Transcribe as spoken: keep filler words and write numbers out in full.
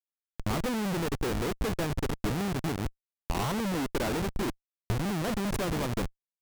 நாகாலாந்துல இருக்கிற local dancer எல்லாருமே ஆளுமை இருக்கிற அளவுக்கு உண்மையா டான்ஸ் ஆடுவாங்க.